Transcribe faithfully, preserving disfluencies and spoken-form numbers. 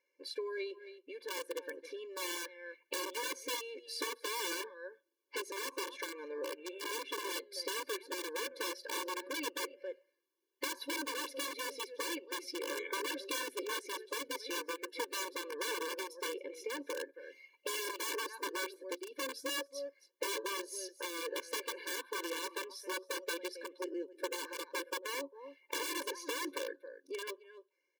story. Utah has a different team there, and U N C so far has not been strong on the road. You mentioned that Stanford's made a road test. I would agree, but, but that's one of the worst games U N C's played this year. The worst games that U N C has played this year were the two games on the road, Oregon State and Stanford. And that was the worst that the defense slipped. It was uh, the second half where the offense slipped, that they just completely forgot how to play football. And it was at Stanford. You know,